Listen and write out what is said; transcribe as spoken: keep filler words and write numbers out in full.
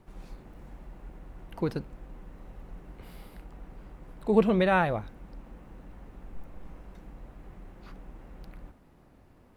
กูจะกูก็ทนไม่ได้ว่ะ